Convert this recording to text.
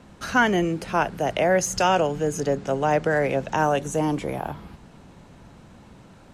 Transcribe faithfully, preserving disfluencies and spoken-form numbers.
Hanan taught that Aristotle visited the Library of Alexandria.